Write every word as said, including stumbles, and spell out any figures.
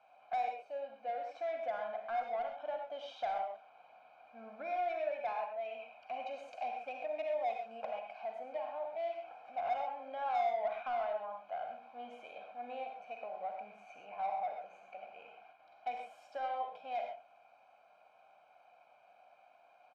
Alright, so those two are done. I want to put up this shelf really, really badly. I just, I think I'm gonna like need my cousin to help me, but I don't know how I want them. Let me see. Let me take a look and see how hard this is gonna be. I still can't